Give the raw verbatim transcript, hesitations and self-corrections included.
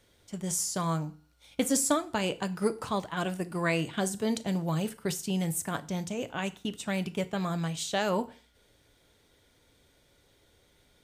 to this song. It's a song by a group called Out of the Gray, husband and wife, Christine and Scott Dente. I keep trying to get them on my show.